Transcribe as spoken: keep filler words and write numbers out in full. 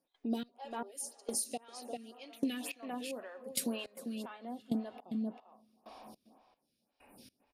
Mount Everest is found on the international border between China and Nepal.